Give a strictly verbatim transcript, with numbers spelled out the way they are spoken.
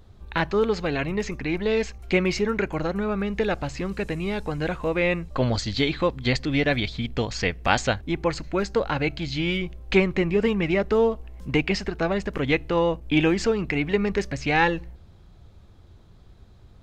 A todos los bailarines increíbles que me hicieron recordar nuevamente la pasión que tenía cuando era joven. Como si J-Hope ya estuviera viejito, se pasa. Y por supuesto a Becky G, que entendió de inmediato de qué se trataba este proyecto y lo hizo increíblemente especial.